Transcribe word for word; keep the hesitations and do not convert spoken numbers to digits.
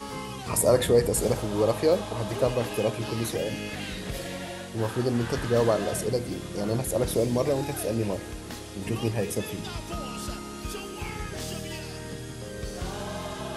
هسألك شوية أسئلة في الجغرافيا وهديك أربع اختيارات لكل سؤال. المفروض إن أنت تجاوب على الأسئلة دي، يعني أنا هسألك سؤال مرة وأنت تسألني مرة ونشوف مين هيكسب فيه.